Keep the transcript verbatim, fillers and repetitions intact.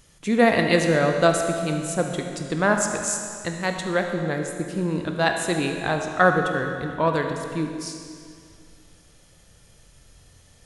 Judah and Israel thus became subject to Damascus, and had to recognize the king of that city as arbiter in all their disputes.